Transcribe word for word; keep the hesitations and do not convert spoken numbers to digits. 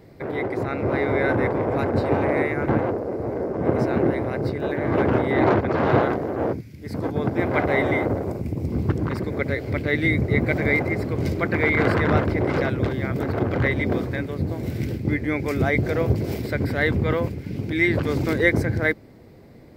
ये किसान भाई वगैरह देखो घास छील रहे हैं। यहाँ पे किसान भाई घास छील रहे हैं। बाकी ये कटवाना, इसको बोलते हैं पटैली। इसको कट पटैली एक कट गई थी, इसको पट गई है, उसके बाद खेती चालू हुई। यहाँ पे इसको पटैली बोलते हैं। दोस्तों वीडियो को लाइक करो, सब्सक्राइब करो प्लीज़ दोस्तों, एक सब्सक्राइब